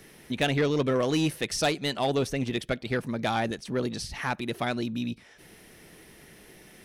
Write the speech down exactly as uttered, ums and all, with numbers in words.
You kind of hear a little bit of relief, excitement, all those things you'd expect to hear from a guy that's really just happy to finally be